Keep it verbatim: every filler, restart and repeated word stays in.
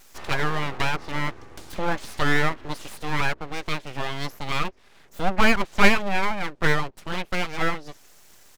Taylor Ambassador Tour Sphere, Mister Stuart Appleby, thanks for joining us today. So we're waiting for Phantom Warrior, we're on three Phantom Warriors